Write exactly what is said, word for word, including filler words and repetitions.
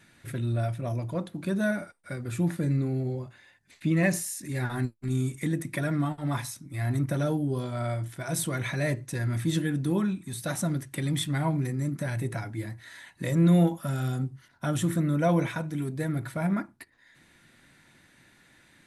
في ال- في العلاقات وكده، آه، بشوف انه في ناس يعني قلة الكلام معاهم احسن. يعني انت لو آه، في اسوأ الحالات آه، مفيش غير دول، يستحسن ما تتكلمش معاهم لان انت هتتعب يعني. لانه آه، انا بشوف انه لو الحد اللي قدامك فاهمك